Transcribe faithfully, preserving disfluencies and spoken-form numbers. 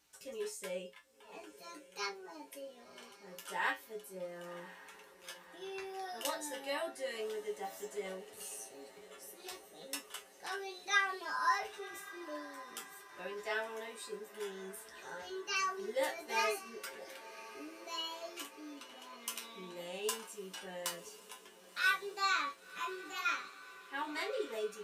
Can you see? It's a daffodil. A daffodil. Yeah. And what's the girl doing with the daffodil? Sniffing. Going down the ocean's knees. Going down on ocean's knees. Going down. Look, there's ladybird. Ladybird. And there, and there. How many ladybirds?